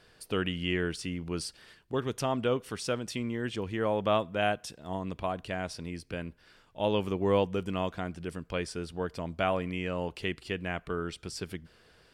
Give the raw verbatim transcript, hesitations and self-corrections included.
thirty years. He was worked with Tom Doak for seventeen years. You'll hear all about that on the podcast, and he's been all over the world, lived in all kinds of different places, worked on Ballyneal, Cape Kidnappers, Pacific